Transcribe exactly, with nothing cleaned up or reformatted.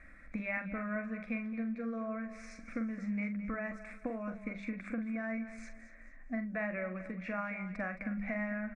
The Emperor of the Kingdom Dolorous, from his mid-breast forth issued from the ice, and better with a giant I compare,